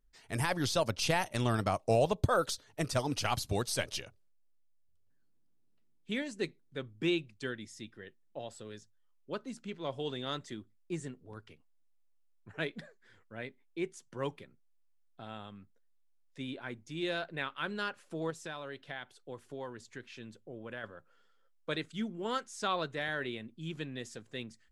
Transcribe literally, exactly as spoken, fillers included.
and have yourself a chat and learn about all the perks and tell them Chop Sports sent you. Here's the, the big dirty secret also is what these people are holding on to isn't working, right? Right? It's broken. Um, the idea now, I'm not for salary caps or for restrictions or whatever, but if you want solidarity and evenness of things,